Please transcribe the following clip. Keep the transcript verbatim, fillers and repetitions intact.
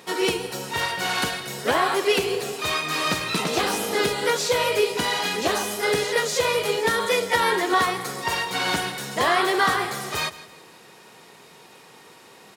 Rather be just a little shady, just a little shady, naughty dynamite, dynamite.